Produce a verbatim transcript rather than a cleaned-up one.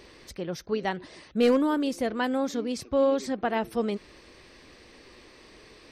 que los cuidan. Me uno a mis hermanos obispos para fomentar